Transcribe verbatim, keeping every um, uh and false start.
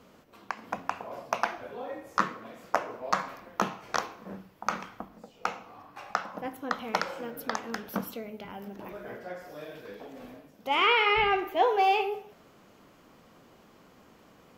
That's my parents. That's my um, sister and dad in the background. Dad, I'm filming.